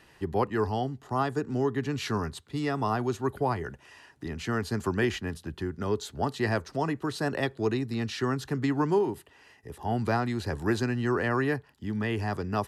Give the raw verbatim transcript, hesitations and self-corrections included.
You bought your home, private mortgage insurance, P M I, was required. The Insurance Information Institute notes once you have twenty percent equity, the insurance can be removed. If home values have risen in your area, you may have enough